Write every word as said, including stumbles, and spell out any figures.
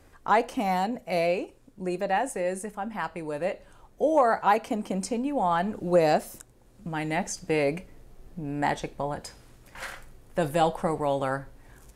I can A, leave it as is if I'm happy with it, or I can continue on with my next big magic bullet, the Velcro roller.